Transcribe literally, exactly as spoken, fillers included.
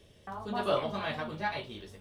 คุณจะเปิดงบทำไมครับคุณจ้างไอทีไปสิ